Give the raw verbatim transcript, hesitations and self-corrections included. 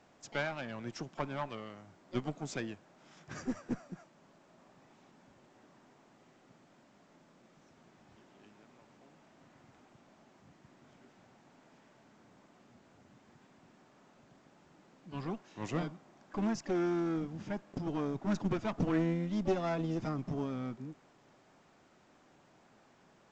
J'espère, et on est toujours preneur de, de bons conseils. Bonjour. Bonjour. Euh, comment est-ce que vous faites pour euh, comment est-ce qu'on peut faire pour libéraliser, enfin pour euh,